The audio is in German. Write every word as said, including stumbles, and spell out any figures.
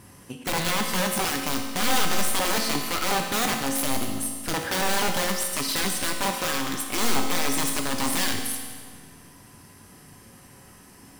International Market, now a destination for all beautiful settings, from premium gifts to show-stopping flowers and irresistible desserts.